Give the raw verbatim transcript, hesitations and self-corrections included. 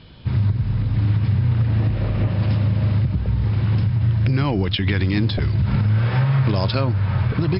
Know what you're getting into. Lotto, the big